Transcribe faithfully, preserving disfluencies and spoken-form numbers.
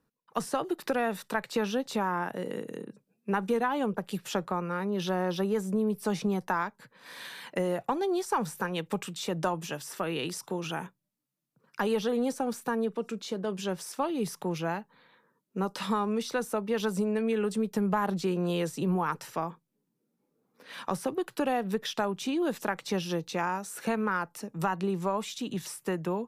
Osoby, które w trakcie życia y, nabierają takich przekonań, że, że jest z nimi coś nie tak, y, one nie są w stanie poczuć się dobrze w swojej skórze. A jeżeli nie są w stanie poczuć się dobrze w swojej skórze, no to myślę sobie, że z innymi ludźmi tym bardziej nie jest im łatwo. Osoby, które wykształciły w trakcie życia schemat wadliwości i wstydu,